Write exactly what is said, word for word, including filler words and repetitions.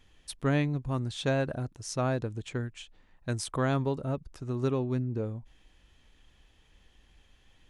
sprang upon the shed at the side of the church, and scrambled up to the little window.